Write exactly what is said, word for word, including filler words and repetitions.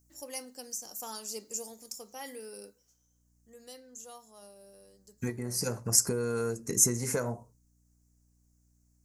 problème comme ça. Enfin, j'ai, je rencontre pas le, le même genre euh, de Oui, bien problème. sûr, parce que t- c'est différent.